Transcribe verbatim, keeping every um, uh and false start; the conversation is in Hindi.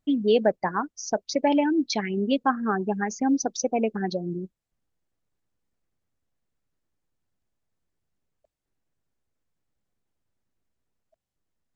तो ये बता, सबसे पहले हम जाएंगे कहाँ? यहाँ से हम सबसे पहले कहाँ जाएंगे?